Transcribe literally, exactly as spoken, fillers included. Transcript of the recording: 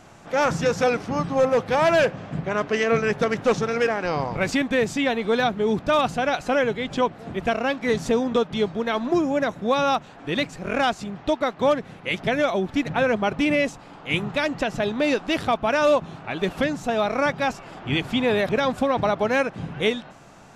Gracias al fútbol local, gana Peñarol en este amistoso en el verano. Recién te decía, Nicolás, me gustaba Sara, Sara lo que ha hecho este arranque del segundo tiempo. Una muy buena jugada del ex Racing. Toca con el canero Agustín Álvarez Martínez. Enganchas al medio, deja parado al defensa de Barracas y define de gran forma para poner el